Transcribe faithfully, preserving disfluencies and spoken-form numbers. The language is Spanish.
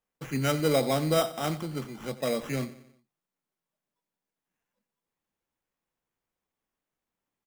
final de la banda antes de su separación.